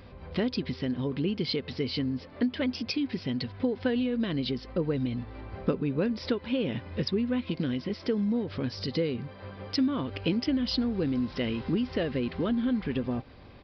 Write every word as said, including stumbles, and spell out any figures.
thirty percent hold leadership positions and twenty-two percent of portfolio managers are women. But we won't stop here, as we recognise there's still more for us to do. To mark International Women's Day, we surveyed one hundred of our